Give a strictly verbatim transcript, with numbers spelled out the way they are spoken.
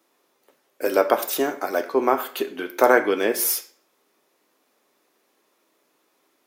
Elle appartient à la comarque de Tarragonés.